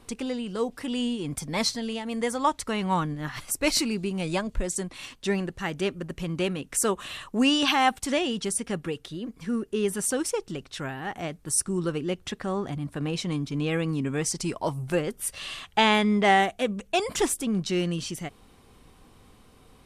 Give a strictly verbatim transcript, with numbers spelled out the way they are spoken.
particularly locally, internationally. I mean, there's a lot going on, especially being a young person during the, pide- the pandemic. So we have today Jessica Brecky, who is Associate Lecturer at the School of Electrical and Information Engineering, University of Wits, and uh, an interesting journey she's had.